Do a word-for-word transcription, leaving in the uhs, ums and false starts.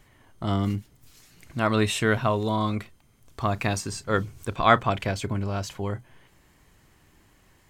Um, not really sure how long the podcast is, or the our podcasts are going to last for.